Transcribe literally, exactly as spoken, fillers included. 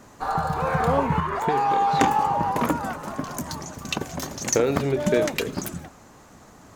Transmit Fairfax.